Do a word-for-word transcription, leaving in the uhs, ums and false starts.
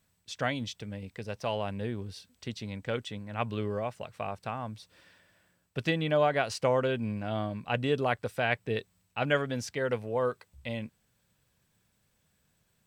strange to me because that's all I knew was teaching and coaching, and I blew her off like five times. But then, you know, I got started, and um, I did like the fact that I've never been scared of work, and